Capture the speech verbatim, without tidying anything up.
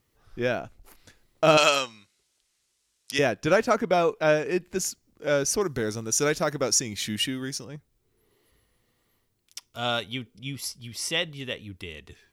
Yeah. Um, yeah. Did I talk about uh, it? This uh, sort of bears on this. Did I talk about seeing Shoo Shoo recently? Uh, you you you said that you did.